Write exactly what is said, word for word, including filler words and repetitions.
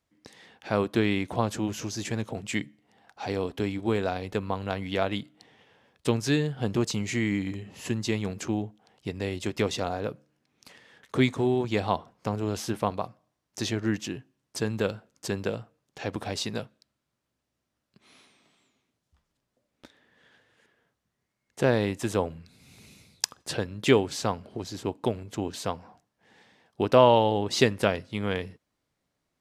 还有对跨出舒适圈的恐惧，还有对于未来的茫然与压力。总之，很多情绪瞬间涌出，眼泪就掉下来了。哭一哭也好，当作释放吧。这些日子真的真的太不开心了。在这种成就上，或是说工作上，我到现在因为